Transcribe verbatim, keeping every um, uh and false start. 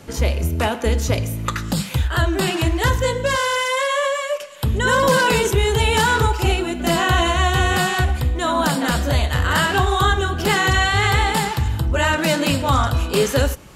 Chase, about the chase. I'm bringing nothing back. No worries, really, I'm okay with that. No, I'm not playing, I don't want no cat. What I really want is a